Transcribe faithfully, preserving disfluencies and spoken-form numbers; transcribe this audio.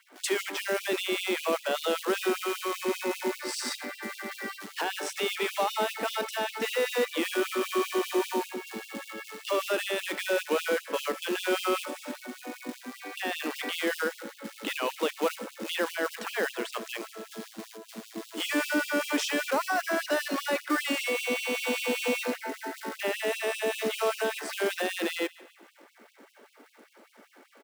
to Germany or Belarus? Has Stevie Y contacted you? Put in a good word for Manu. And Regier, you know, like what Niedermeyer retires or something. You shoot harder than Mike Green, and you're nicer than a